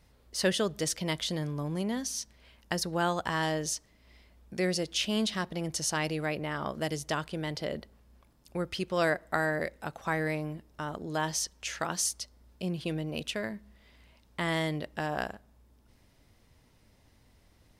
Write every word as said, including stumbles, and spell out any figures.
social disconnection and loneliness, as well as there's a change happening in society right now that is documented where people are, are acquiring uh, less trust in human nature and uh,